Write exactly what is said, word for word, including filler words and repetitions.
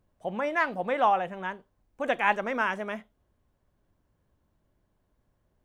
ผมไม่นั่งผมไม่รออะไรทั้งนั้นผู้จัดการจะไม่มาใช่ไหม